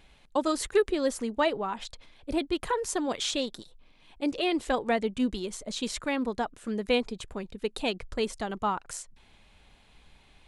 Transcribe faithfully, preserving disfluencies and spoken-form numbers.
Although scrupulously whitewashed, it had become somewhat shaky, and Anne felt rather dubious as she scrambled up from the vantage point of a keg placed on a box.